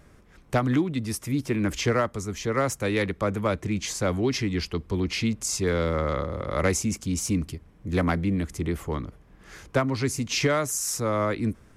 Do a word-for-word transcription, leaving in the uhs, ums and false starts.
Там люди действительно вчера-позавчера стояли по два-три часа в очереди, чтобы получить э, российские симки для мобильных телефонов. Там уже сейчас э,